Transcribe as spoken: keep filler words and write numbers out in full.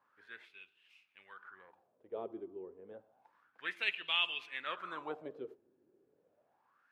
existed and were created. To God be the glory. Amen. Please take your Bibles and open them with me to